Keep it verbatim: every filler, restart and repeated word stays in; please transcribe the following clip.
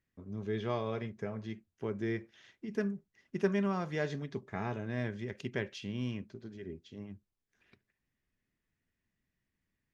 Não vejo a hora, então, de poder. E, tam... e também não é uma viagem muito cara, né? Vi aqui pertinho, tudo direitinho.